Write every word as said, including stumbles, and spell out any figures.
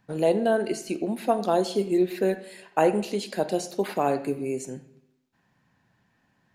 Ländern ist die umfangreiche Hilfe eigentlich katastrophal gewesen.